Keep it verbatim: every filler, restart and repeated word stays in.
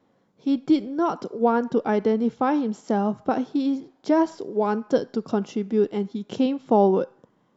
he did not want to identify himself but he just wanted to contribute and he came forward